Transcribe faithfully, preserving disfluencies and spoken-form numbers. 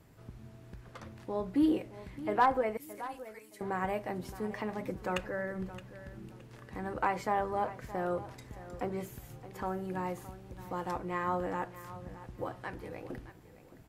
will be. And by the way, this is going to be pretty dramatic. I'm just doing kind of like a darker kind of eyeshadow look, so I'm just telling you guys flat out now that that's what I'm doing.